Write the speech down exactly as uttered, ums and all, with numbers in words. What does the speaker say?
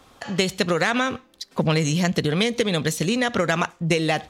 de este programa, como les dije anteriormente, mi nombre es Celina, programa de la